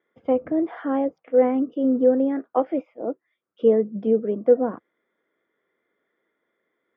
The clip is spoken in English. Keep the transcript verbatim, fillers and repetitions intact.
Second highest ranking Union officer killed during the war.